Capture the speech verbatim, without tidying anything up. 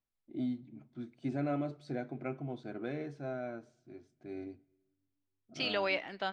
Y pues quizá nada más pues, sería comprar como cervezas, este, Sí, lo ah, voy a, entonces